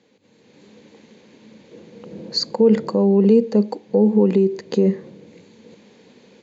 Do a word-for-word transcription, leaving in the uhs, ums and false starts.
сколько улиток у гулитки